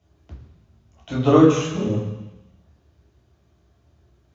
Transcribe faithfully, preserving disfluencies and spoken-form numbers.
ты дрочишь что ли